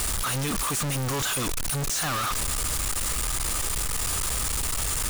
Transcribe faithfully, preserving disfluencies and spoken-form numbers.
I look with mingled hope and terror.